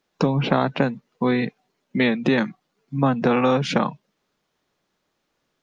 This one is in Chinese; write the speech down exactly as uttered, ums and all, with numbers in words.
东沙镇为缅甸曼德勒省。